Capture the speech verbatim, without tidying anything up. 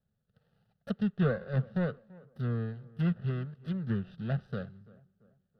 I did your effort to give him English lesson.